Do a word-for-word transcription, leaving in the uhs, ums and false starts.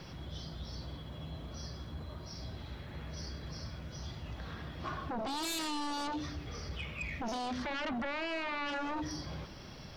B. B for ball.